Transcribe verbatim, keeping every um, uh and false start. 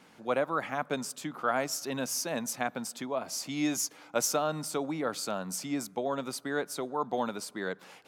Whatever happens to Christ, in a sense, happens to us. He is a son, so we are sons. He is born of the Spirit, so we're born of the Spirit.